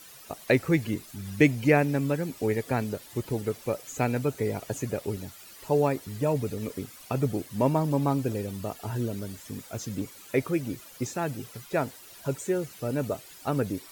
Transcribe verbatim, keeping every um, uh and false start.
ꯑꯩꯈꯣꯏꯒꯤ ꯕꯤꯒ꯭ꯌꯥꯟꯅ ꯃꯔꯝ ꯑꯣꯏꯔꯀꯥꯟꯗ ꯄꯨꯊꯣꯛꯂꯛꯄ ꯁꯥꯟꯅꯕ ꯀꯌꯥ ꯑꯁꯤꯗ ꯑꯣꯏꯅ ꯊꯋꯥꯏ ꯌꯥꯎꯕꯗꯧꯅ ꯎꯏ꯫ ꯑꯗꯨꯕꯨ ꯃꯃꯥꯡ ꯃꯃꯥꯡꯗ ꯂꯩꯔꯝꯕ ꯑꯍꯜ ꯂꯃꯟꯁꯤꯡ ꯑꯁꯤꯗꯤ ꯑꯩꯈꯣꯏꯒꯤ ꯏꯁꯥꯒꯤ ꯍꯛꯆꯥꯡ ꯍꯛꯁꯦꯜ ꯐꯅꯕ ꯑꯃꯗꯤ